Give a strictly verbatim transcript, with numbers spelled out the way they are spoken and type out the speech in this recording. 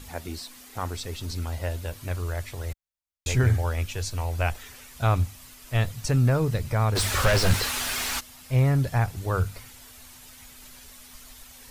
have these conversations in my head that never actually make sure. me more anxious and all of that. Um, and to know that God is present and at work